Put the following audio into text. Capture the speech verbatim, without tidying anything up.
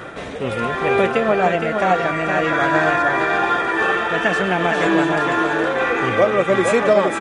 Uh-huh. Después tengo la de metal también ahí guardadas. Estas son las más iguales. Bueno, los felicito.